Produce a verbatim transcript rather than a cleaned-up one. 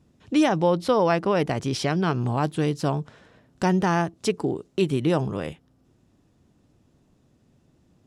你也无做外国的代志，谁若无法追踪？简单即句一直用落。